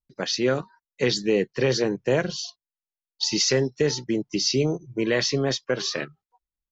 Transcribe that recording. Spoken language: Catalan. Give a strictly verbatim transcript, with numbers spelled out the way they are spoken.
participació és de tres enters sis-centes vint-i-cinc mil·lèsimes per cent.